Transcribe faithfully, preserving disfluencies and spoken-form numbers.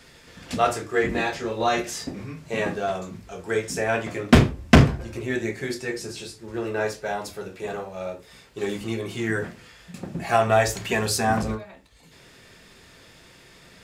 Lots of great natural lights mm-hmm. and um, a great sound. You can you can hear the acoustics. It's just a really nice bounce for the piano. Uh, you know, you can even hear how nice the piano sounds.